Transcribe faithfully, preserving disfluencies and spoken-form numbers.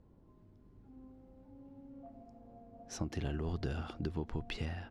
Sentez la lourdeur de vos paupières.